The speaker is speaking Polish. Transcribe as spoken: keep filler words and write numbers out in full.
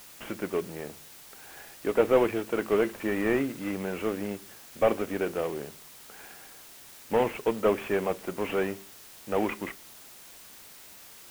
trzy tygodnie. I okazało się, że te rekolekcje jej i jej mężowi bardzo wiele dały. Mąż oddał się Matce Bożej na łóżku